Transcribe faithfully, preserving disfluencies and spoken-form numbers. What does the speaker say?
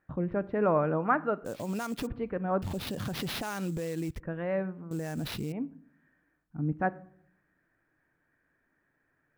החולשות שלו. לעומת זאת, אמנם צ'ופצ'יק מאוד חששן בלהתקרב לאנשים, מצד